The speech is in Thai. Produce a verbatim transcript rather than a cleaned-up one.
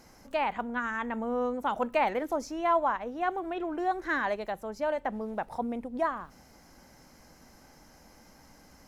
แก่ทำงานนะมึงสอนคนแก่เล่นโซเชียลว่ะไอ้เหี้ยมึงไม่รู้เรื่องหาอะไรเกี่ยวกับโซเชียลเลยแต่มึงแบบคอมเมนต์ทุกอย่าง